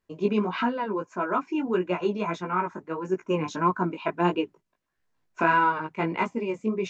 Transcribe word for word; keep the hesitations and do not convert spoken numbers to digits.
جيبي مُحلّل واتصرّفي وارجعي لي عشان أعرف أتجوّزِك تاني، عشان هو كان بيحبها جدًا. فكان آسر ياسين بيش